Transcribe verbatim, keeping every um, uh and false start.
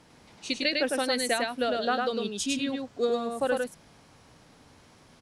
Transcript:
și trei persoane se află la domiciliu fără